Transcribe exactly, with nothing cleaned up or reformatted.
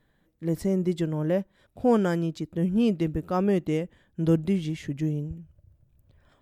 Lesen di junole, ko nani chi tunhi dembe kamyo de ndordi ji shujuin.